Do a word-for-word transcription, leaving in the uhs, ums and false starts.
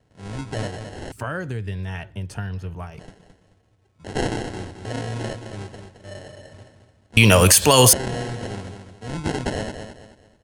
further than that in terms of like, you know, explosive.